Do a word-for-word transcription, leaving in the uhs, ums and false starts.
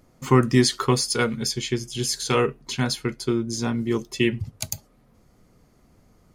For these, costs and associated risks are transferred to the design-build team.